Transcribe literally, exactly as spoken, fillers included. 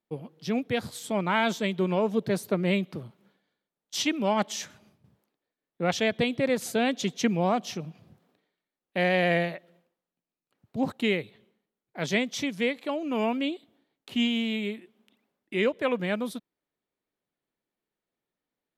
de um personagem do Novo Testamento, Timóteo. Eu achei até interessante Timóteo, é, porque a gente vê que é um nome que eu, pelo menos,